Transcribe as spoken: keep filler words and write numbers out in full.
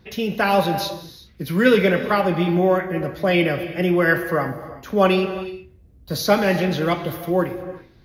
fifteen thousands, it's really going to probably be more in the plane of anywhere from twenty to some engines are up to forty.